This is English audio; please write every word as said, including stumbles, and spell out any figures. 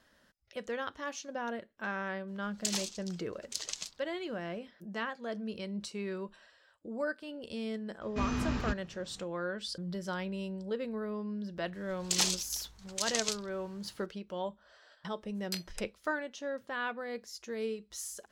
If they're not passionate about it, I'm not going to make them do it. But anyway, that led me into working in lots of furniture stores, designing living rooms, bedrooms, whatever rooms for people, helping them pick furniture, fabrics, drapes,